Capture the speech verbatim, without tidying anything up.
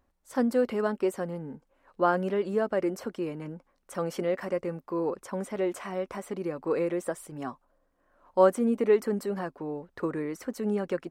선조 대왕께서는 왕위를 이어받은 초기에는 정신을 가다듬고 정사를 잘 다스리려고 애를 썼으며 어진이들을 존중하고 도를 소중히 여겼기